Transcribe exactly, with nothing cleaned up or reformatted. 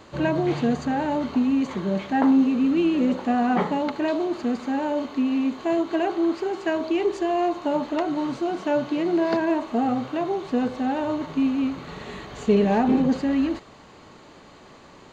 Clavul să sauti, să gătamiri esta, fau clavul să sauti, fau clavul să sauti în sa, fau clavul să sauti în la, fau clavul să sauti, se la musă